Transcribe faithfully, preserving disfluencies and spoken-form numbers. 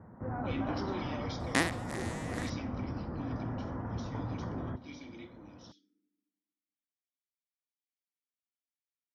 La indústria és tecnològica i centrada en la transformació dels productes agrícoles.